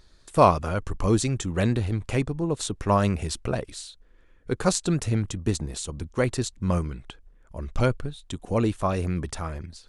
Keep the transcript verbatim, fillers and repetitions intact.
Father, proposing to render him capable of supplying his place, accustomed him to business of the greatest moment, on purpose to qualify him betimes.